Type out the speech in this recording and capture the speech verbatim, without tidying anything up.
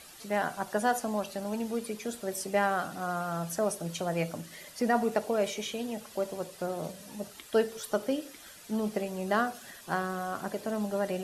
Себя отказаться можете, но вы не будете чувствовать себя э, целостным человеком. Всегда будет такое ощущение какой-то вот, э, вот той пустоты внутренней, да, э, о которой мы говорили.